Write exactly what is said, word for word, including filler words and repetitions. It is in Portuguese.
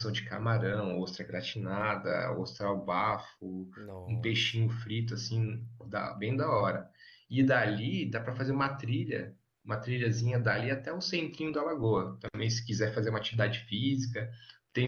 de camarão, ostra gratinada, ostra ao bafo, um Nossa. peixinho frito, assim, dá, bem da hora. E dali dá pra fazer uma trilha, uma trilhazinha dali até o centrinho da lagoa. Também, se quiser fazer uma atividade física, tem